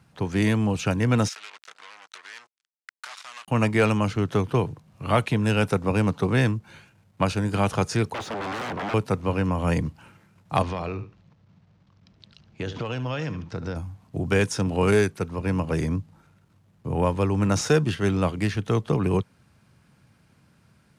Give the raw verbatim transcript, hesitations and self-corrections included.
טובים, או שאני מנסה לראות את הדברים הטובים, ככה אנחנו נגיע למשהו יותר טוב. רק אם נראה את הדברים הטובים, מה שנקרא את חצי הכוס המלאה, את הדברים הרעים. אבל יש דברים רעים, אתה יודע. הוא בעצם רואה את הדברים הרעים, אבל הוא מנסה בשביל להרגיש יותר טוב, לראות